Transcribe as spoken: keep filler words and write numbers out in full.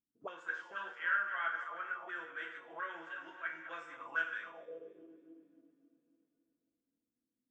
was to show Aaron Rodgers on the field making throws and looked like he wasn't even limping.